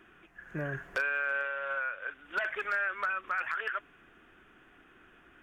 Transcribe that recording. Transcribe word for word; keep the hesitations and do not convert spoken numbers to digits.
نعم. آه لكن مع الحقيقة